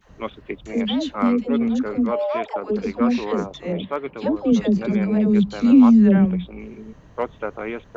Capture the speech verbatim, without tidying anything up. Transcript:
nosacīts miers. Protams, ka gadu iestādes arī gatavojās un ir sagatavotas nevienīgi iespējamiem atpakaļ, teiksim, protestētāju iespēju.